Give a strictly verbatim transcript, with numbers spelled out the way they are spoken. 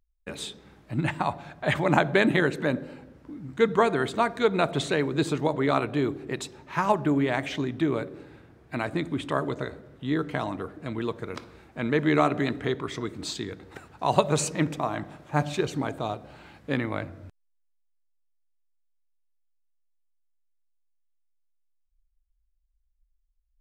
Yes. And now, when I've been here, it's been, good brother, it's not good enough to say, well, this is what we ought to do. It's how do we actually do it? And I think we start with a year calendar and we look at it. And maybe it ought to be in paper so we can see it all at the same time. That's just my thought. Anyway.